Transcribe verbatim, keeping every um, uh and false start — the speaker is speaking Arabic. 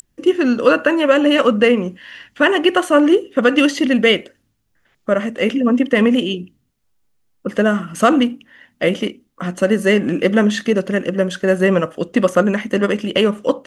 انتي في الاوضه التانية بقى اللي هي قدامي. فانا جيت اصلي فبدي وشي للباب، فراحت قالت لي هو انتي بتعملي ايه؟ قلت لها هصلي. قالت لي هتصلي ازاي؟ القبله مش كده. قلت لها القبله مش كده ازاي؟ ما انا في اوضتي بصلي ناحيه الباب. قالت لي ايوه في اوضتك